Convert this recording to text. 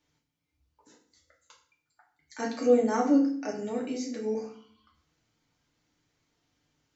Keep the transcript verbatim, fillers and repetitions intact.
Открой навык одно из двух.